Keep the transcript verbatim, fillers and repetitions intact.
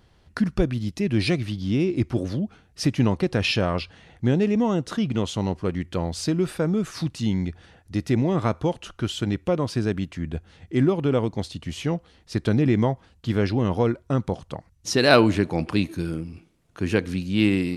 Culpabilité de Jacques Viguier, et pour vous, c'est une enquête à charge. Mais un élément intrigue dans son emploi du temps, c'est le fameux footing. Des témoins rapportent que ce n'est pas dans ses habitudes. Et lors de la reconstitution, c'est un élément qui va jouer un rôle important. C'est là où j'ai compris que, que Jacques Viguier